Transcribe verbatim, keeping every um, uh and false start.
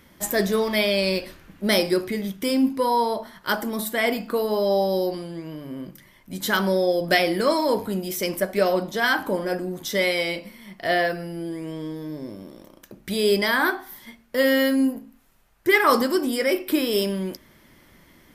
stagione, meglio, più il tempo atmosferico, diciamo, bello, quindi senza pioggia, con la luce ehm, piena, ehm, però devo dire che